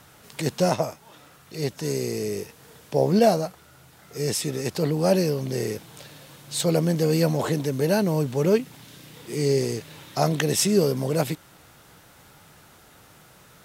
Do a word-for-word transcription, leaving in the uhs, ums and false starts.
que está este, poblada, es decir, estos lugares donde solamente veíamos gente en verano, hoy por hoy, eh, han crecido demográficamente.